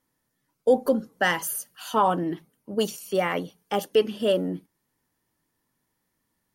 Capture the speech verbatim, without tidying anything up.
O gwmpas, hon, weithiau, erbyn hyn.